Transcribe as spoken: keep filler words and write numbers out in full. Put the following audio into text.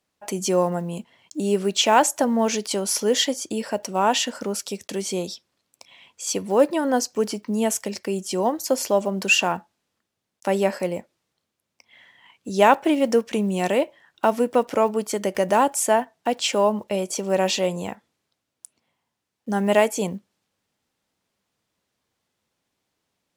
идиомами, и вы часто можете услышать их от ваших русских друзей. Сегодня у нас будет несколько идиом со словом «душа». Поехали! Я приведу примеры, а вы попробуйте догадаться, о чем эти выражения. Номер один.